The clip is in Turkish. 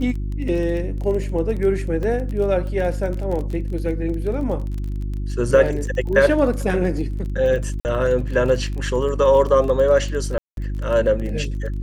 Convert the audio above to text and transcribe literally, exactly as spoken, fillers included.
ilk e, konuşmada, görüşmede diyorlar ki ya sen tamam teknik özelliklerin güzel ama sözel yani yetenekler konuşamadık seninle diyor. Evet, daha ön plana çıkmış olur da orada anlamaya başlıyorsun artık. Daha önemliymiş evet. diye.